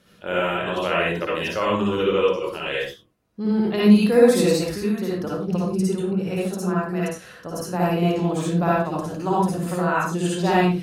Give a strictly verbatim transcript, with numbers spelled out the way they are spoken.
Uh, en als wij in het kabinet komen, dan willen we dat ook gaan regelen. Mm, en die keuze, zegt u, de, dat om dat niet te doen, heeft te maken met dat wij Nederlanders in het buitenland het land hebben verlaten. Dus we zijn